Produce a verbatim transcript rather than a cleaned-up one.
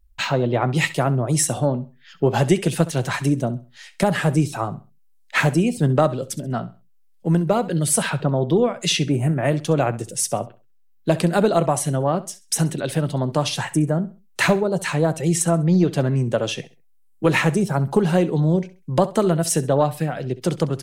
يلي عم يحكي عنه عيسى هون وبهديك الفترة تحديدا كان حديث عام، حديث من باب الاطمئنان ومن باب إنه الصحة كموضوع إشي بيهم عيلته لعدة أسباب. لكن قبل أربع سنوات بسنة ألفين وثمانية عشر تحديدا تحولت حياة عيسى مية وثمانين درجة، والحديث عن كل هاي الأمور بطل لنفس الدوافع اللي بترتبط